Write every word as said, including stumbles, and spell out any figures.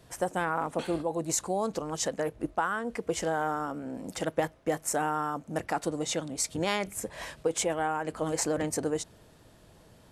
È stato proprio un luogo di scontro, no? C'era i punk, poi c'era la piazza Mercato dove c'erano i skinheads, poi c'era l'Economia San Lorenzo dove